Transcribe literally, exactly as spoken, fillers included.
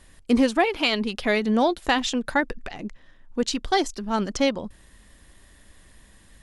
In his right hand he carried an old-fashioned carpet-bag, which he placed upon the table.